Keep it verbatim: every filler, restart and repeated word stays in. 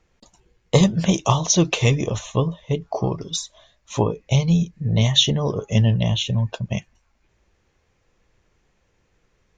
It may also carry a full headquarters for any national or international command.